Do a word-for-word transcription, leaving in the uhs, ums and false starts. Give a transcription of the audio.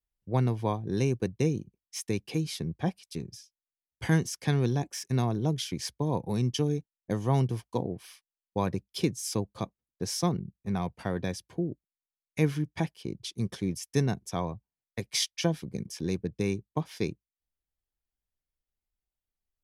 one of our Labor Day staycation packages. Parents can relax in our luxury spa or enjoy a round of golf while the kids soak up the sun in our paradise pool. Every package includes dinner at our extravagant Labor Day buffet.